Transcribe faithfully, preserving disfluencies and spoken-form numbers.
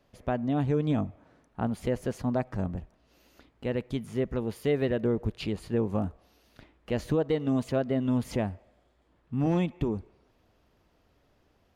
participar de nenhuma reunião, a não ser a sessão da Câmara. Quero aqui dizer para você, vereador Cutias Silvan, que a sua denúncia é uma denúncia muito